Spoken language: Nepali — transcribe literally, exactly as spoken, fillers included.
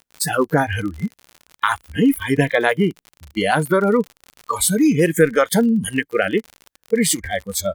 साहुकारहरूले आफ्नै फाइदाका लागि ब्याज दरहरू कसरी हेरफेर गर्छन् भन्ने कुराले रिस उठाएको छ।